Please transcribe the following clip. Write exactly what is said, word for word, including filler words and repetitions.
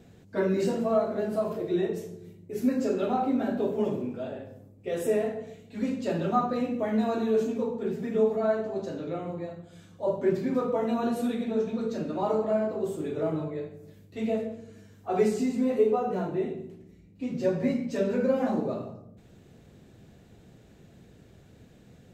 Condition for occurrence of Eclipse, इसमें चंद्रमा की महत्वपूर्ण भूमिका है। कैसे है? क्योंकि चंद्रमा पे ही पड़ने वाली रोशनी को पृथ्वी रोक रहा है तो वो चंद्रग्रहण हो गया, और पृथ्वी पर पड़ने वाली सूर्य की रोशनी को चंद्रमा रोक रहा है तो वो सूर्य ग्रहण हो गया। ठीक है, अब इस चीज में एक बात ध्यान दें कि जब भी चंद्रग्रहण होगा